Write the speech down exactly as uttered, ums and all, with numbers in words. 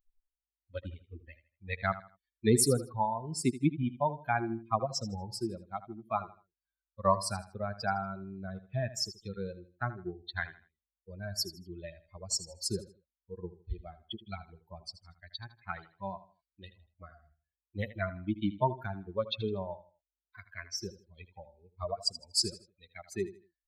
อุบัติเหตุรุนแรงนะครับในส่วนของสิบวิธีป้องกันภาวะสมองเสื่อมครับคุณผู้ฟังรองศาสตราจารย์นายแพทย์สุขเจริญตั้งวงชัยหัวหน้าศูนย์ดูแลภาวะสมองเสื่อมโรงพยาบาลจุฬาลงกรณ์สภากาชาดไทยก็ได้ออกมาแนะนำวิธีป้องกันหรือว่าชะลออาการเสื่อมถอยของภาวะสมองเสื่อมนะครับซึ่ง